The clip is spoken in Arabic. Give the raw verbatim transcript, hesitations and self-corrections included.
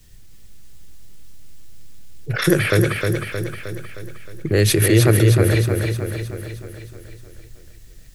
ماشي، في حد